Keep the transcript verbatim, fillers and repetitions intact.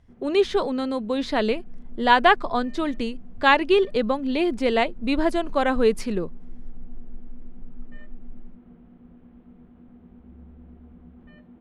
ঊনিশশো ঊননব্বই সালে লাদাখ অঞ্চলটি কার্গিল এবং লেহ জেলায় বিভাজন করা হয়েছিল।